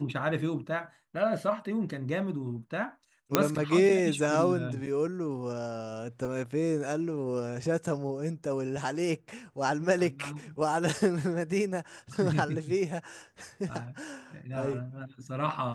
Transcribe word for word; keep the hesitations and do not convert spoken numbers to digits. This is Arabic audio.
ومش عارف ايه وبتاع. لا لا صراحه يوم كان جامد وبتاع. بس ولما كان حظي جه وحش في زاوند ال... بيقول له آه، انت ما فين، قال له آه، شتموا انت واللي عليك وعلى الملك وعلى المدينة وعلى اللي فيها. لا ايوه. لا، صراحه